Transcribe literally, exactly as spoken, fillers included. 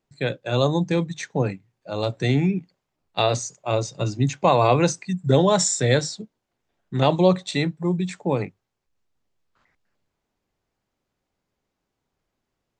Porque ela não tem o Bitcoin. Ela tem as, as, as vinte palavras que dão acesso na blockchain para o Bitcoin.